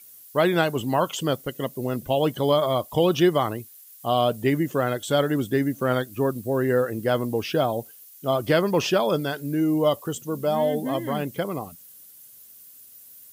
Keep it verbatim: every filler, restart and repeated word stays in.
Friday night was Mark Smith picking up the win. Paulie uh, Colagiovanni, uh, Davey Franek. Saturday was Davey Franek, Jordan Poirier, and Gavin Bochelle. Uh, Gavin Bochelle in that new uh, Christopher Bell, mm-hmm. uh, Brian Kemenon.